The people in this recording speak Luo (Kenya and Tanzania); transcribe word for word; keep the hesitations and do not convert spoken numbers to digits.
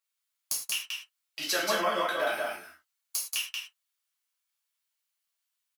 Tich ang'wen wanok dala.